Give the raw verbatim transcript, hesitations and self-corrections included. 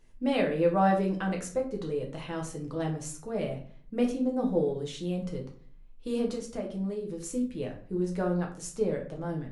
Mary, arriving unexpectedly at the house in Glamis Square, met him in the hall as she entered. He had just taken leave of Sepia, who was going up the stair at the moment.